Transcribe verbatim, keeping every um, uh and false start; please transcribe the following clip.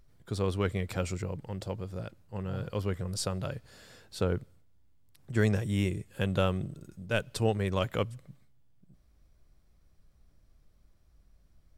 because I was working a casual job on top of that. On a, I was working on a Sunday, so during that year, and um, that taught me like I've